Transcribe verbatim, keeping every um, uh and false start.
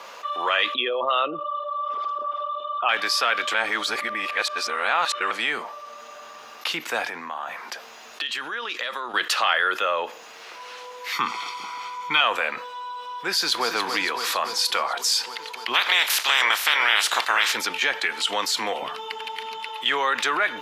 Right, Johan? I decided to use the as their after review. Keep that in mind. Did you really ever retire, though? Hmm. Now then, this is where the real fun starts. Let me explain the Fenris Corporation's objectives once more. Your direct